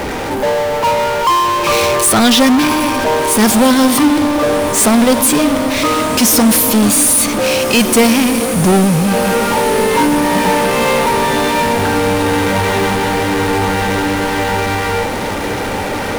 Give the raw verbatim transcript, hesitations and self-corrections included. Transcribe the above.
Sans jamais avoir vu, semble-t-il, que son fils était beau.